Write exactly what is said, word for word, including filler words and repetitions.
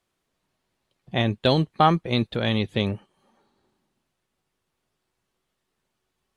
And don't bump into anything.